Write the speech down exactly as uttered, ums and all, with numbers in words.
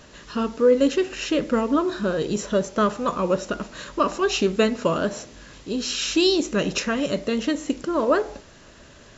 her relationship problem her is her stuff not our stuff what for she vent for us is she is like trying attention seeker or what